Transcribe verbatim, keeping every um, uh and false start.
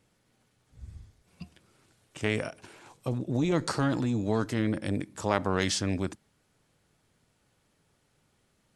Okay, uh, we are currently working in collaboration with